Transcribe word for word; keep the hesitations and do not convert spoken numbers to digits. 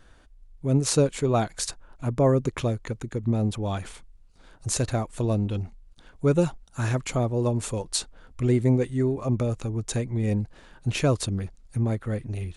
When the search relaxed, I borrowed the cloak of the good man's wife, and set out for London, whither I have travelled on foot, believing that you and Bertha would take me in and shelter me in my great need.